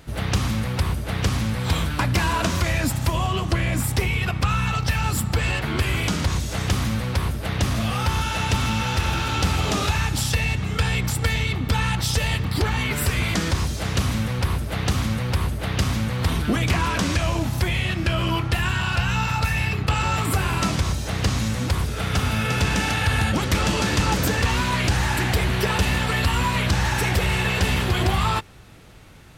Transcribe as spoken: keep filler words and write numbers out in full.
I got a fist full of whiskey, the bottle just bit me. Oh, that shit makes me batshit crazy. We got no fear, no doubt, all in balls out. We're going off tonight to kick out every night, to get anything we want.